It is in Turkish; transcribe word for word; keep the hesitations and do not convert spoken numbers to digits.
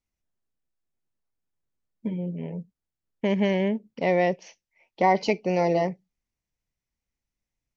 Hı hı. Hı hı. Evet. Gerçekten öyle.